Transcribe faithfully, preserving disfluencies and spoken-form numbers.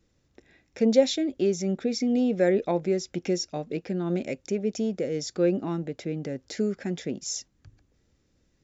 Congestion is increasingly very obvious because of economic activity that is going on between the two countries.